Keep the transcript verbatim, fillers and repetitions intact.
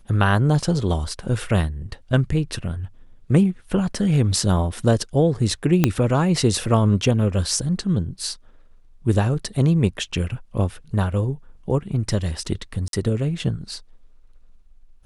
A man that has lost a friend and patron may flatter himself that all his grief arises from generous sentiments, without any mixture of narrow or interested considerations.